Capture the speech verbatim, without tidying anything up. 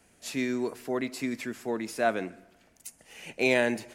two forty-two through forty-seven. And